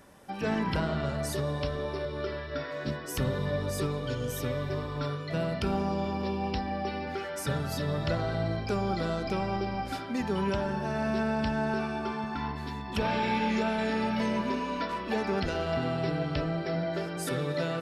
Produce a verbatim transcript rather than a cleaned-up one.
Re la sol, sol sol mi sol la do, sol sol la do la do mi do re, re re mi re do la.